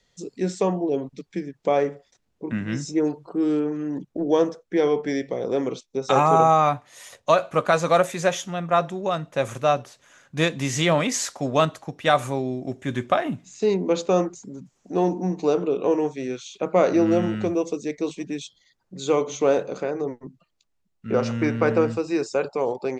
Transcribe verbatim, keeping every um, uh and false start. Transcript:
Eu só me lembro do PewDiePie porque Uhum. diziam que hum, o Ant copiava o PewDiePie. Lembras-te dessa altura? Ah, olha, por acaso agora fizeste-me lembrar do Ant, é verdade. De- diziam isso, que o Ant copiava o, o PewDiePie? Sim, bastante. Não, não te lembras? Ou não vias? Epá, eu lembro Hum, quando ele fazia aqueles vídeos de jogos ra- random. Eu acho que o PewDiePie também hum, fazia, certo? Ou tenho